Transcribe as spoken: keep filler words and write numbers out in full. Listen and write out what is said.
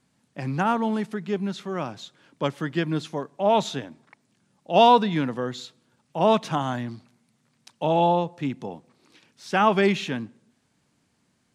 And not only forgiveness for us, but forgiveness for all sin, all the universe, all time, all people. Salvation